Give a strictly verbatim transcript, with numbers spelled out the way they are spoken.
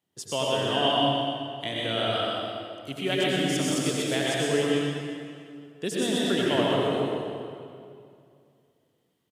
his father-in-law, and uh, if you actually read some of Skip's backstory, this man is pretty hardcore.